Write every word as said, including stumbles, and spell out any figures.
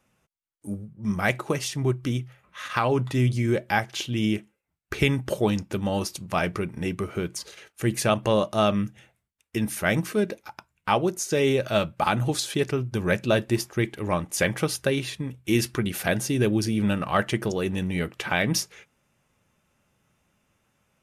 my question would be, how do you actually pinpoint the most vibrant neighborhoods? For example, um, in Frankfurt, I would say uh, Bahnhofsviertel, the red light district around Central Station, is pretty fancy. There was even an article in the New York Times